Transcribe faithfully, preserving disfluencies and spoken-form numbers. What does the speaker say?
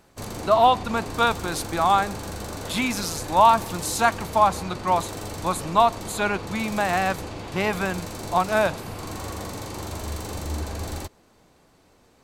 The ultimate purpose behind Jesus' life and sacrifice on the cross was not so that we may have heaven on earth.